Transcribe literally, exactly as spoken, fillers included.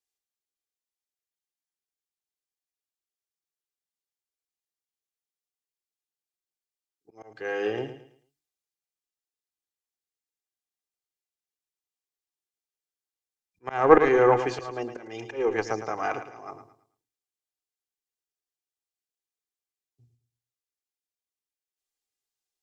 Ok. Mano, pero yo no fui solamente a Minca, yo fui a Santa Marta, mano.